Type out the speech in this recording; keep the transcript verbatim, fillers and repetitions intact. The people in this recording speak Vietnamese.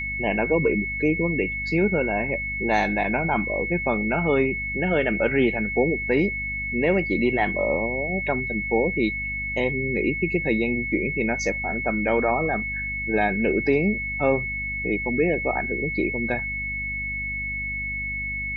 là nó có bị một cái vấn đề chút xíu thôi, là là là nó nằm ở cái phần nó hơi nó hơi nằm ở rìa thành phố một tí. Nếu mà chị đi làm ở trong thành phố thì em nghĩ cái cái thời gian di chuyển thì nó sẽ khoảng tầm đâu đó là là nửa tiếng hơn, thì không biết là có ảnh hưởng đến chị không ta.